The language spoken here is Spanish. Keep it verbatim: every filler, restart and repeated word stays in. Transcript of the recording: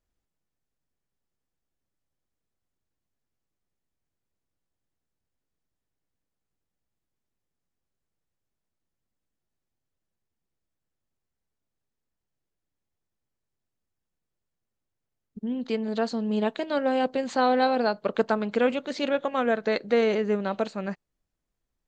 Mm, tienes razón, mira que no lo había pensado la verdad, porque también creo yo que sirve como hablar de, de, de una persona.